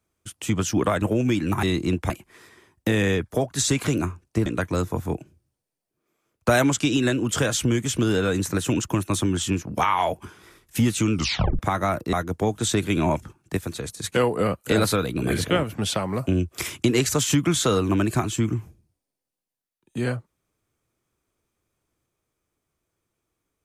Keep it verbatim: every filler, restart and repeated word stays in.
typer surdej, en romel, nej, en pej. Øh, brugte sikringer, det er den, der er glad for at få. Der er måske en eller anden utræret smykkesmed eller installationskunstner, som vil synes, wow, fireogtyve pakker, pakker brugte sikringer op. Det er fantastisk. Jo, ja. Ellers er det ikke noget, man kan gøre, hvis man samler. Mm. En ekstra cykelsadel, når man ikke har en cykel. Ja.